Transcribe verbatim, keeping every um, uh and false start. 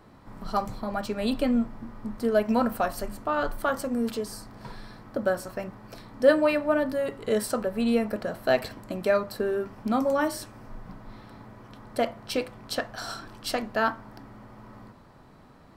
how, how much you make. You can do like more than five seconds, but five seconds is just the best, I think. Then what you want to do is stop the video, go to effect, and go to normalize. Check, check, check, check that.